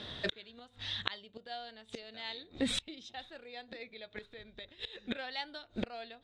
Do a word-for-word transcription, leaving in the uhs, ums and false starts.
Referimos al diputado nacional, sí, ya se ríe antes de que lo presente, Rolando Rolo